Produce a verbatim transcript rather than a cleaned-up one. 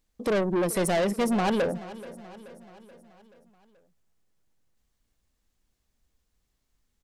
Otro, lo sé, sabes que es malo.